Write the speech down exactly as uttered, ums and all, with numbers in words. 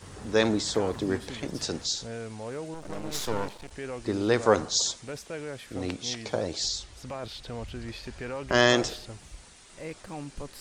Then we saw the repentance, and then we saw deliverance in each case. And